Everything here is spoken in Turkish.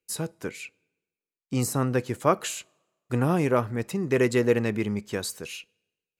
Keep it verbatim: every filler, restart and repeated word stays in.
sattır. İnsandaki fakr, gına-i rahmetin derecelerine bir mikyastır.